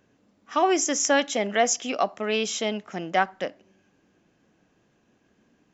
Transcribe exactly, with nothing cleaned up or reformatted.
how is the search and rescue operation conducted